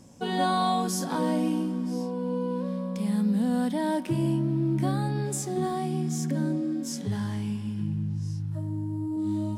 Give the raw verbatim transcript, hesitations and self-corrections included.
Aus Eis, der Mörder ging ganz leis, ganz leis.